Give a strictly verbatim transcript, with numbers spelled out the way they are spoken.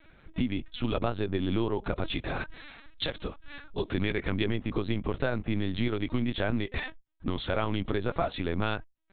sulla base delle loro capacità. Certo, ottenere cambiamenti così importanti nel giro di quindici anni non sarà un'impresa facile, ma